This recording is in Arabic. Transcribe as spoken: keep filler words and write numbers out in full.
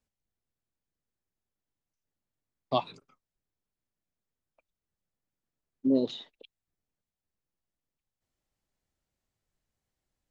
صح. ماشي.